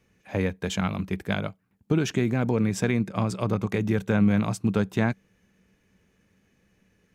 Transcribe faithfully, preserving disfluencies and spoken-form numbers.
helyettes államtitkára. Pölöskei Gáborné szerint az adatok egyértelműen azt mutatják,